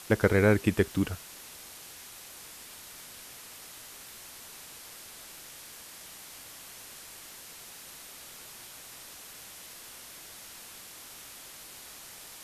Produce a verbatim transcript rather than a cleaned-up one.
la carrera de arquitectura.